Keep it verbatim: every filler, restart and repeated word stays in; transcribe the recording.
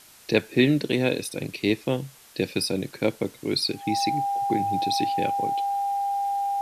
Der Pillendreher ist ein Käfer, der für seine Körpergröße riesige Kugeln hinter sich herrollt.